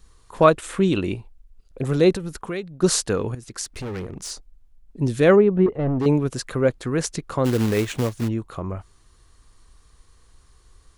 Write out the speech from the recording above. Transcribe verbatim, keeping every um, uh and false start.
quite freely and related with great gusto his experience, invariably ending with his characteristic condemnation of the newcomer.